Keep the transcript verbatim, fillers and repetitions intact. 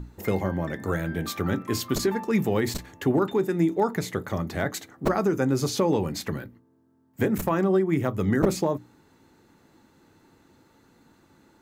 Philharmonic Grand Instrument is specifically voiced to work within the orchestra context rather than as a solo instrument. Then finally we have the Miroslav